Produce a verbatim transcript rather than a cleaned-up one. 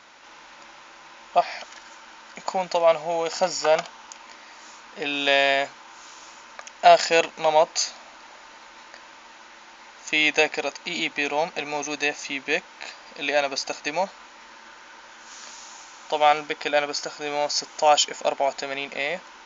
راح يكون طبعا هو خزن آخر نمط في ذاكرة إي إي بي روم الموجودة في بيك اللي أنا بستخدمه. طبعا البيك اللي أنا بستخدمه ستة عشر إف أربعة وثمانين إيه.